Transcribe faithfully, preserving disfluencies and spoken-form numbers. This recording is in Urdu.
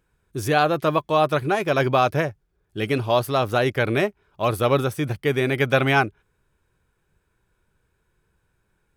زیادہ توقعات رکھنا ایک الگ بات ہے، لیکن حوصلہ افزائی کرنے اور زبردستی دھکے دینے کے درمیان